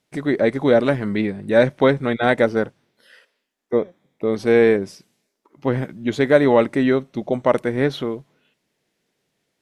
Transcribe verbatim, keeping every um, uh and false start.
que cui- hay que cuidarlas en vida. Ya después no hay nada que hacer. To- Entonces, pues yo sé que al igual que yo, tú compartes eso.